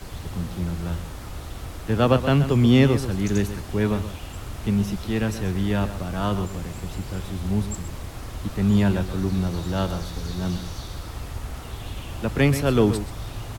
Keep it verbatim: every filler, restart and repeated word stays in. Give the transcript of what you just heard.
continuó Vlad. Le daba tanto miedo salir de esta cueva que ni siquiera se había parado para ejercitar sus músculos y tenía la columna doblada hacia adelante. La prensa lo